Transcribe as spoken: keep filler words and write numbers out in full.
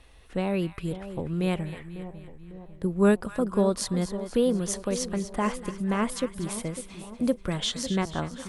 Very beautiful mirror. The work of a goldsmith famous for his fantastic masterpieces in the precious metals.